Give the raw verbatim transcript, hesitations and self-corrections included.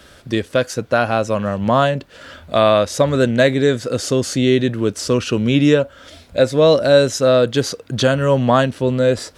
the effects that that has on our mind, uh, some of the negatives associated with social media, as well as uh, just general mindfulness